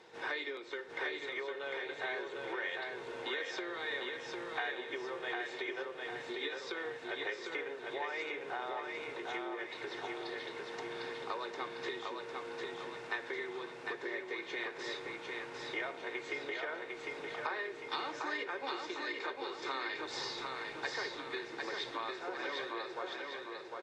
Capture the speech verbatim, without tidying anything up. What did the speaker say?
How you doing, sir? How you doing, you're known as Red. Yes, sir, I am. Yes, sir, I am. And your real name is Stephen? Yes, sir. Okay, Stephen, why did you enter this competition? I like competition. I like competition. I figured what I figured take a chance. Take a chance. Yep. Have you seen the show? Have you seen the show? I honestly, I've only seen it a couple of times. I try to keep busy as much as possible.